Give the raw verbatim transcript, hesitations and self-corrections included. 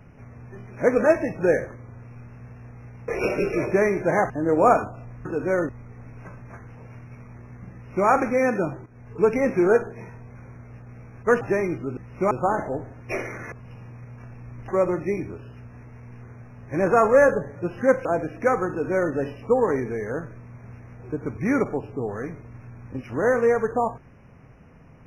There's a message there. This is James to happen, and there was. There. So I began to look into it. First, James, the disciple, brother of Jesus. And as I read the scripture, I discovered that there is a story there that's a beautiful story. It's rarely ever talked.